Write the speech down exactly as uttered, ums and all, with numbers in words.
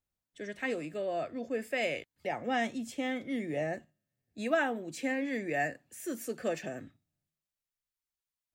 就是它有一个入会费两万一千日元，一万五千日元，四次课程。